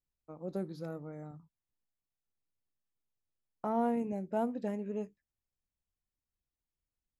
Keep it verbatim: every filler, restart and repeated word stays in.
O da güzel bayağı. Aynen. Ben bir de hani böyle